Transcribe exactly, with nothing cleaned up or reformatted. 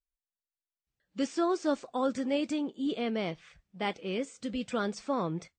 The source of alternating E M F, that is, to be transformed,